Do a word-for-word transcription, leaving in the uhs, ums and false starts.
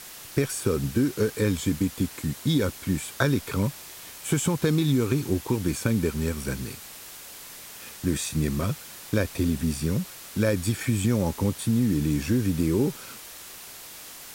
personnes de E L G B T Q I A plus, à l'écran se sont améliorées au cours des cinq dernières années. Le cinéma, la télévision, la diffusion en continu et les jeux vidéo